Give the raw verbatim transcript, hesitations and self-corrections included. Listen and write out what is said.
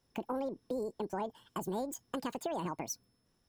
could only be employed as maids and cafeteria helpers.